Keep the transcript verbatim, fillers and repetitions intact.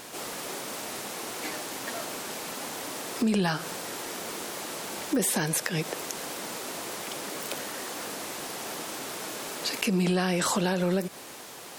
מילה בסנסקריט שכמילה יכולה לא להגיד